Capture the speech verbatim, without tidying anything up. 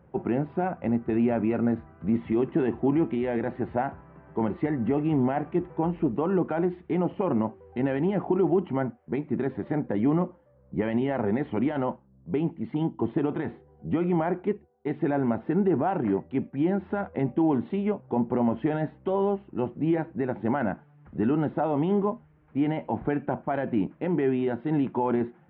Prensa en este día viernes dieciocho de julio, que llega gracias a Comercial Jogging Market con sus dos locales en Osorno, en Avenida Julio Buchmann veintitrés sesenta y uno y Avenida René Soriano veinticinco cero tres. Jogging Market es el almacén de barrio que piensa en tu bolsillo, con promociones todos los días de la semana. De lunes a domingo tiene ofertas para ti en bebidas, en licores,